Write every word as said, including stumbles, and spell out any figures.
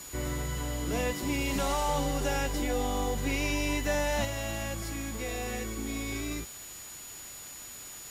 Let me know that you'll be there.